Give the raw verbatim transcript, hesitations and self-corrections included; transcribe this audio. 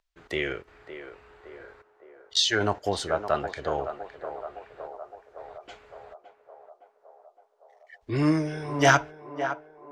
っていう一周のコースだったんだけど、うーんやっ